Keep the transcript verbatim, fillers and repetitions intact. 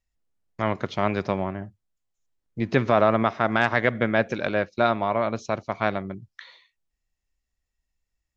لا ما كانتش عندي طبعا يعني. دي تنفع لو انا مع- معايا حاجات بمئات الالاف؟ لا ما اعرف، لسه عارفها حالا من